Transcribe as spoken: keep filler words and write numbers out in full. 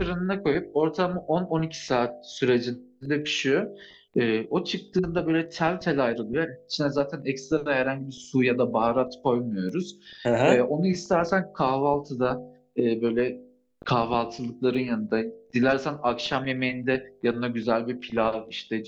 fırınına koyup ortalama on on iki saat sürecinde pişiyor. Ee, o çıktığında böyle tel tel ayrılıyor. Yani içine zaten ekstra herhangi bir su ya da baharat koymuyoruz. Ee, Aha. onu istersen kahvaltıda e, böyle kahvaltılıkların yanında, dilersen akşam yemeğinde yanına güzel bir pilav, işte